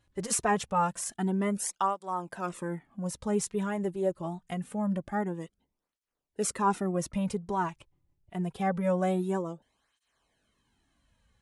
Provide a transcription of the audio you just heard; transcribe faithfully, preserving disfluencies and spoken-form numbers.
The dispatch box, an immense oblong coffer, was placed behind the vehicle and formed a part of it. This coffer was painted black, and the cabriolet yellow.